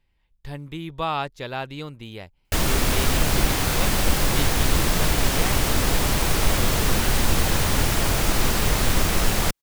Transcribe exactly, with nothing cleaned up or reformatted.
ठंडी ब्हा चला दी होंदी ऐ ते मेरी जिस्म निग्घी होई जंदी ऐ।